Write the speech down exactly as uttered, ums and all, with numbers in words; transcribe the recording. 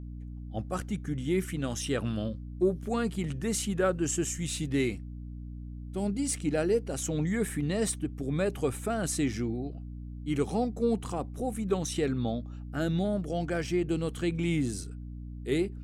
en particulier financièrement, au point qu'il décida de se suicider. Tandis qu'il allait à son lieu funeste pour mettre fin à ses jours, il rencontra providentiellement un membre engagé de notre Église et,